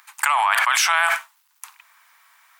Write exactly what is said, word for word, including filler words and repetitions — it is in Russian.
Кровать большая.